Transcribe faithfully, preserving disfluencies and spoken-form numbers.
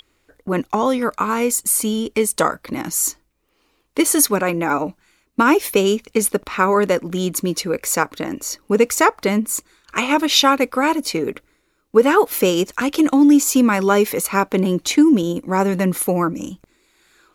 when all your eyes see is darkness. This is what I know. My faith is the power that leads me to acceptance. With acceptance, I have a shot at gratitude. Without faith, I can only see my life as happening to me rather than for me.